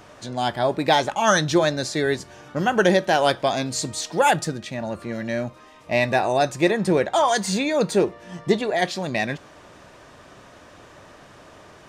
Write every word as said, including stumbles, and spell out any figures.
Like, I hope you guys are enjoying this series. Remember to hit that like button, subscribe to the channel if you're new, and uh, let's get into it. Oh, it's YouTube. Did you actually manage